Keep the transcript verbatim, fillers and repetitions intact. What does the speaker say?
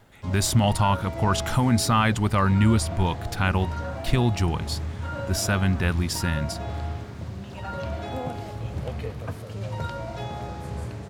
This small talk, of course, coincides with our newest book titled Killjoys, The Seven Deadly Sins.